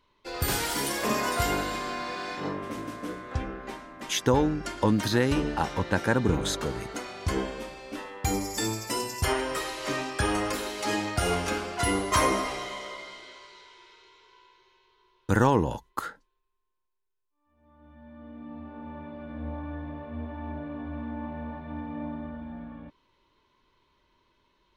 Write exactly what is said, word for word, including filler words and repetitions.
Čtou Ondřej a Otakar Brouskovi. Prolog.